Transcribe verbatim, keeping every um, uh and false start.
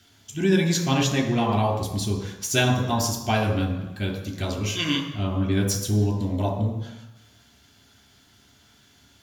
Дори да не ги схванеш, не е голяма работа, в смисъл сцената там с Spider-Man, където ти казваш, mm-hmm. а, нали, деца се целуват наобратно.